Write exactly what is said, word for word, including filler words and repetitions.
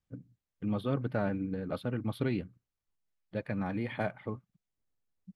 المزار بتاع ال- الآثار المصرية، ده كان عليه حق حر.